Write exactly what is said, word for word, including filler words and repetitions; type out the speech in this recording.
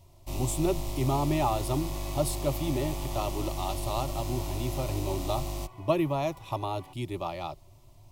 مسند امام اعظم حصکفی میں کتاب الآثار ابو حنیفہ رحمہ اللہ بروایت حماد کی روایات